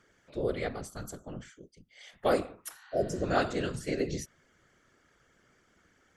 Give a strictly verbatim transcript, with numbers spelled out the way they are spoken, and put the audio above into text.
attori abbastanza conosciuti. Poi, oggi come oggi non si registra